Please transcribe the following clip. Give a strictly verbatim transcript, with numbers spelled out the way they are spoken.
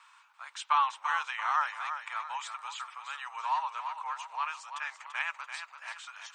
Like expounds where they are. I think uh, most of us are familiar with all of them. Of course, one is the Ten Commandments, Exodus